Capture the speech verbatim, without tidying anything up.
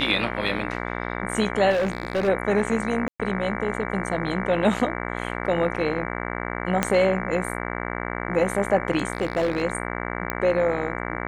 sigue, ¿no? Obviamente. Sí, claro, pero, pero sí es bien deprimente ese pensamiento, ¿no? Como que, no sé, es, es hasta triste tal vez, pero